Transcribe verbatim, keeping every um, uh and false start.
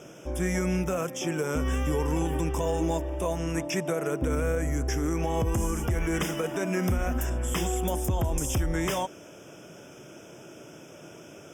Düğüm dert çile, yoruldum kalmaktan iki derede. Yüküm ağır gelir bedenime, susmasam içimi ya.